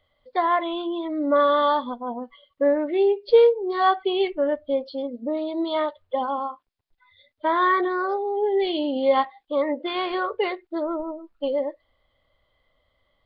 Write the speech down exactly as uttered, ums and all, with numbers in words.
starting in my heart, reaching a fever pitch is bringing me out the door. Finally, I can see you crystal clear.